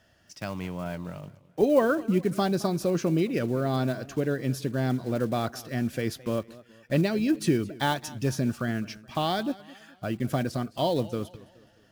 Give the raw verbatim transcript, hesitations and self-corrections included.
Tell me why I'm wrong. Or you can find us on social media. We're on uh, Twitter, Instagram, Letterboxd, and Facebook, and now YouTube at Disenfranch Pod. Uh, you can find us on all of those